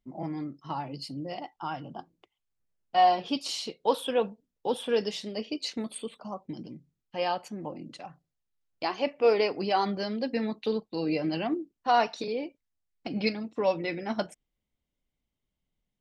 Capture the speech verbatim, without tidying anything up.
onun haricinde aileden. Eee, hiç o süre o süre dışında hiç mutsuz kalkmadım hayatım boyunca. Ya hep böyle uyandığımda bir mutlulukla uyanırım. Ta ki günün problemini